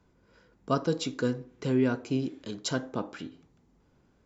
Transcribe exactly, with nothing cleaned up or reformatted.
Butter Chicken Teriyaki and Chaat Papri